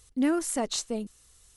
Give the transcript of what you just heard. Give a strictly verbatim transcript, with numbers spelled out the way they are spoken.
No such thing.